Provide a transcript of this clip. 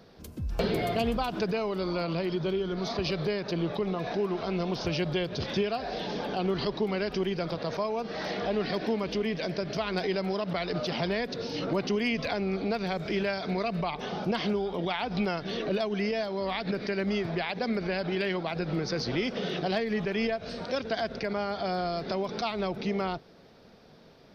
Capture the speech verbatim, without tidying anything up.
يعني بعد تداول الهيئة الإدارية للمستجدات اللي كلنا نقولوا أنها مستجدات اختيرة، أن الحكومة لا تريد أن تتفاوض، أن الحكومة تريد أن تدفعنا إلى مربع الامتحانات، وتريد أن نذهب إلى مربع نحن وعدنا الأولياء ووعدنا التلاميذ بعدم الذهاب إليه وبعدد المساس إليه. الهيئة الإدارية ارتأت كما توقعنا وكما